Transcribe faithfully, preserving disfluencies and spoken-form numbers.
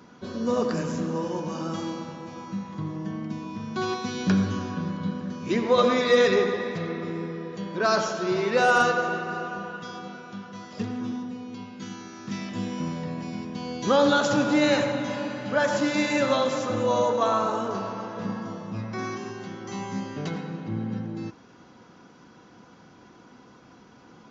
много злого. Его велели расстрелять, но на суде просил он слова.